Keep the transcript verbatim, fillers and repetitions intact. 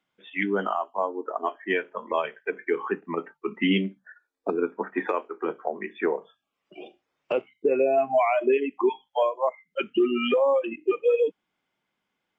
بس يو إن aanvaardt أنافية الله يكتب يو خدمة الدين حضرت مفتي صاحب البلاتفورم is yours. السلام عليكم ورحمة الله وبركاته.